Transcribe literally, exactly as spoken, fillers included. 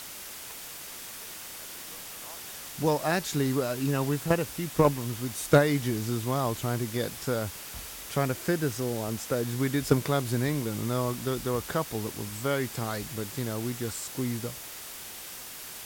Well, actually, uh, you know, we've had a few problems with stages as well, trying to get, uh, trying to fit us all on stages. We did some clubs in England, and there were, there, there were a couple that were very tight, but, you know, we just squeezed up